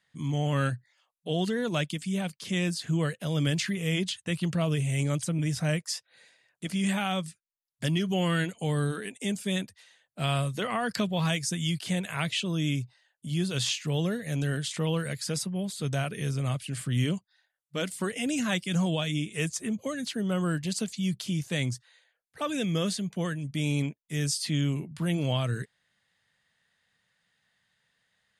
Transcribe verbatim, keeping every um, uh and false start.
more older, like if you have kids who are elementary age, they can probably hang on some of these hikes. If you have a newborn or an infant, uh, there are a couple hikes that you can actually use a stroller, and they're stroller accessible. So that is an option for you. But for any hike in Hawaii, it's important to remember just a few key things. Probably the most important being is to bring water.